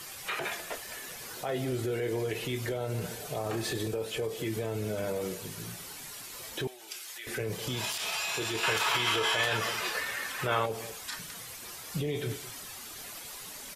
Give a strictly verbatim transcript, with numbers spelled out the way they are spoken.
I use the regular heat gun. Uh, this is industrial heat gun. Uh, two different heats, two different speeds of fan. Now you need to